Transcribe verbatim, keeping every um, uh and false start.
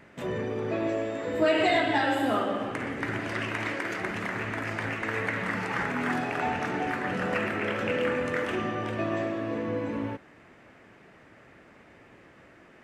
Fuerte el aplauso.